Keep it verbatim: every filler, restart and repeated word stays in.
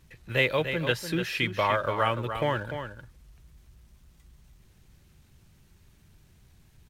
They opened a sushi bar around the corner.